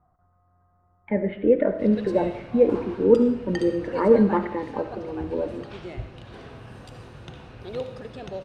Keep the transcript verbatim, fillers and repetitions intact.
Er besteht aus insgesamt vier Episoden, von denen drei in Bagdad aufgenommen wurden.